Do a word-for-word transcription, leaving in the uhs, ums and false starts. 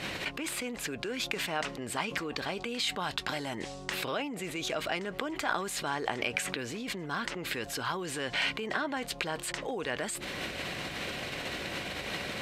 bis hin zu durchgefärbten Seiko drei D Sportbrillen. Freuen Sie sich auf eine bunte Auswahl an exklusiven Marken für zu Hause, den Arbeitsplatz oder das